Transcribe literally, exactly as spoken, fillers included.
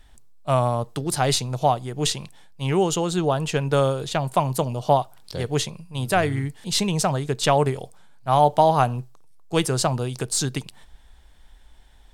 呃独裁型的话也不行，你如果说是完全的像放纵的话也不行，你在于心灵上的一个交流，然后包含规则上的一个制定。